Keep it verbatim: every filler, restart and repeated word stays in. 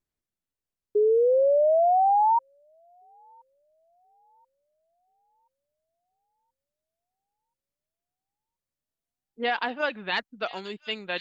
Yeah, I feel like that's the only thing that